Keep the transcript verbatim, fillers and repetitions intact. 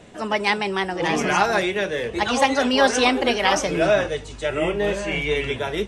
Acompañarme, hermano, gracias. Nada, Ira, de... Aquí están conmigo siempre, gracias. De chicharrones y el ligadito.